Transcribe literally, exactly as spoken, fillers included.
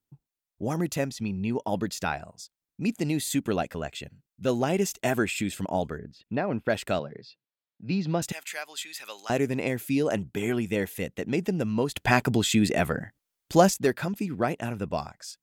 Warmer temps mean new Allbirds styles. Meet the new Superlight collection, the lightest ever shoes from Allbirds, now in fresh colors. These must-have travel shoes have a lighter-than-air feel and barely-there fit that made them the most packable shoes ever. Plus, they're comfy right out of the box.